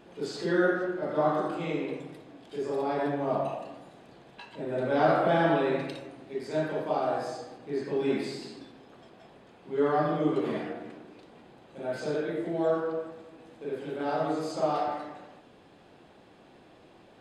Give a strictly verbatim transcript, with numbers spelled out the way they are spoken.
The spirit of Doctor King is alive and well, and the Nevada family exemplifies his beliefs. We are on the move again. And I've said it before, that if Nevada was a stock,